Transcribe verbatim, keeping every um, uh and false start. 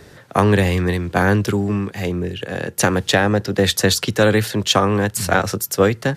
Andere haben wir im Bandraum haben wir, äh, zusammen gejammt und dann ist zuerst das Gitarrenriff entstanden, also das zweite.